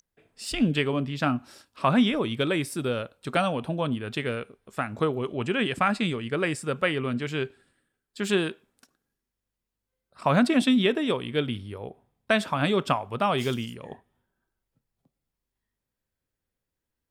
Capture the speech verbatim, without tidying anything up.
性这个问题上好像也有一个类似的，就刚才我通过你的这个反馈，我我觉得也发现有一个类似的悖论，就是就是好像健身也得有一个理由，但是好像又找不到一个理由。